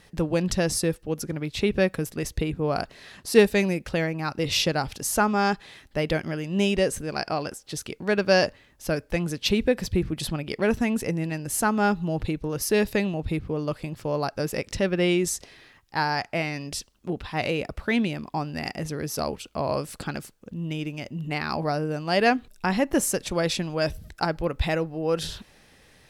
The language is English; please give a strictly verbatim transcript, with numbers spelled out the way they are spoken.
The winter surfboards are going to be cheaper because less people are surfing. They're clearing out their shit after summer. They don't really need it. So they're like, oh, let's just get rid of it. So things are cheaper because people just want to get rid of things. And then in the summer, more people are surfing. More people are looking for like those activities uh, and will pay a premium on that as a result of kind of needing it now rather than later. I had this situation with, I bought a paddleboard